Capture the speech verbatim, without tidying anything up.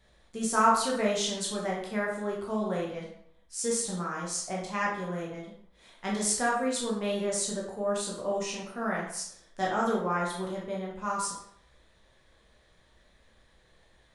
These observations were then carefully collated, systemized, and tabulated, and discoveries were made as to the course of ocean currents that otherwise would have been impossible.